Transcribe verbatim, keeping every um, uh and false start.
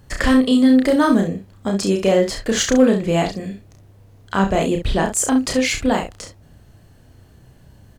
kann ihnen genommen und ihr Geld gestohlen werden, aber ihr Platz am Tisch bleibt.